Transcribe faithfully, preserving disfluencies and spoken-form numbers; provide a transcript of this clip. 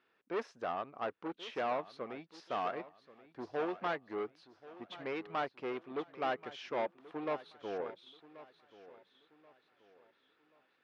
This done, I put shelves on each side to hold my goods, which made my cave look like a shop full of stores.